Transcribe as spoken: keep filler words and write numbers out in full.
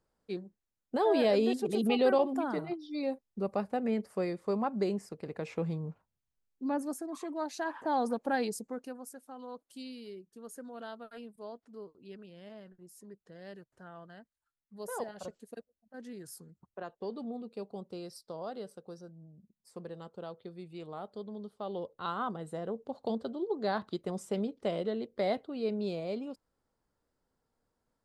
Não, e É, aí deixa eu te ele só melhorou muito a perguntar, energia do apartamento. Foi, foi uma benção aquele cachorrinho. mas você não chegou a achar a causa para isso, porque você falou que, que você morava em volta do I M M, cemitério e tal, né? Você Não, acha que foi por conta disso? para todo mundo que eu contei a história, essa coisa sobrenatural que eu vivi lá, todo mundo falou: ah, mas era por conta do lugar, porque tem um cemitério ali perto, o I M L,